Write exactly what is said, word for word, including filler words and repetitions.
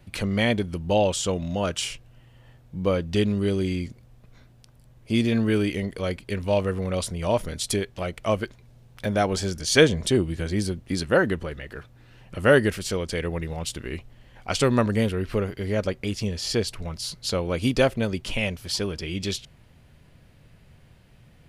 commanded the ball so much, but didn't really he didn't really in, like involve everyone else in the offense to like of it, and that was his decision too, because he's a he's a very good playmaker, a very good facilitator when he wants to be. I still remember games where he put a, he had like eighteen assists once, so like he definitely can facilitate. He just